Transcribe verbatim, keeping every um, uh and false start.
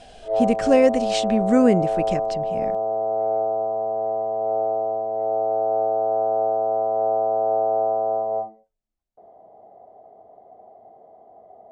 He declared that he should be ruined if we kept him here.